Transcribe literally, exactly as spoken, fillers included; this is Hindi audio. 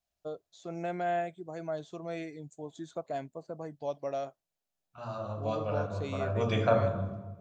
अ, सुनने में है कि भाई मैसूर में ये इंफोसिस का कैंपस है भाई, बहुत बड़ा। हाँ वो बहुत बड़ा है, बहुत बहुत सही बड़ा है, है वो देखने देखा में। मैंने।